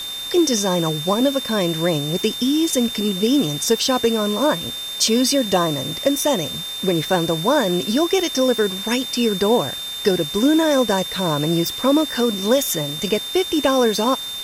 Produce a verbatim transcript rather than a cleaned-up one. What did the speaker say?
You can design a one-of-a-kind ring with the ease and convenience of shopping online. Choose your diamond and setting. When you find the one, you'll get it delivered right to your door. Go to Blue Nile dot com and use promo code LISTEN to get fifty dollars off.